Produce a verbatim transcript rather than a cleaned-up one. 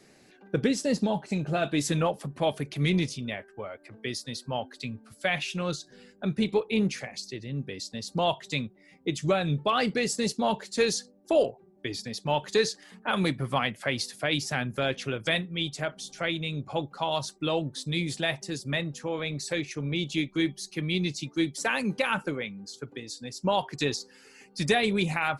The Business Marketing Club is a not-for-profit community network of business marketing professionals and people interested in business marketing. It's run by business marketers for business marketers, and we provide face-to-face and virtual event meetups, training, podcasts, blogs, newsletters, mentoring, social media groups, community groups, and gatherings for business marketers. Today we have